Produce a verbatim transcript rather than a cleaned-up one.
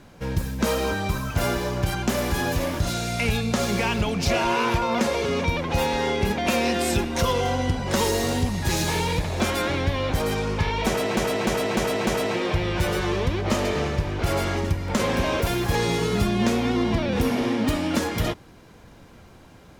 Ain't got no job. It's a cold, cold day.